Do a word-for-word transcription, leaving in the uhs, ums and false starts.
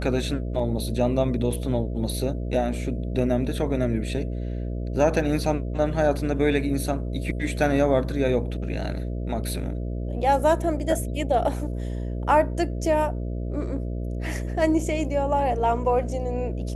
arkadaşın olması, candan bir dostun olması yani şu dönemde çok önemli bir şey. Zaten insanların hayatında böyle bir insan iki üç tane ya vardır ya yoktur yani maksimum. Ya zaten bir de sayı da arttıkça ı-ı. Hani şey diyorlar ya, Lamborghini'nin iki